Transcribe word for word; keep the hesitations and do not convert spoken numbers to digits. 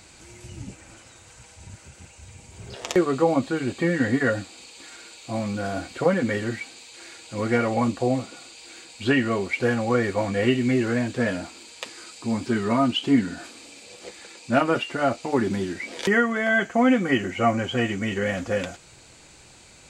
We're going through the tuner here on uh, twenty meters, and we got a one point zero standing wave on the eighty meter antenna going through Ron's tuner. Now let's try forty meters. Here we are at twenty meters on this eighty meter antenna.